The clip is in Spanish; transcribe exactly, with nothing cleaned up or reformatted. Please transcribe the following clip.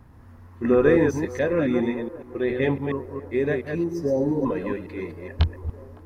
Florence Caroline, por ejemplo, era quince años mayor que ella.